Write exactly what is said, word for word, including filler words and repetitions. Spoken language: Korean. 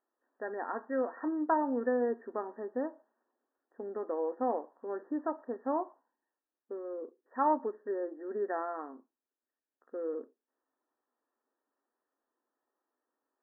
그 다음에 아주 한 방울의 주방세제 정도 넣어서 그걸 희석해서 그 샤워부스의 유리랑 그